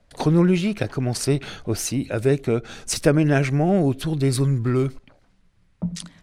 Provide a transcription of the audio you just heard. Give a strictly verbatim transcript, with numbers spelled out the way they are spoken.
chronologique a commencé aussi avec euh, cet aménagement autour des zones bleues.